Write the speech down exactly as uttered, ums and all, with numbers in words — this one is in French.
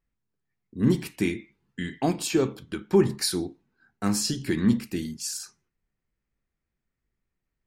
Nictée eut Antiope de Polyxo ainsi que Nyctéis.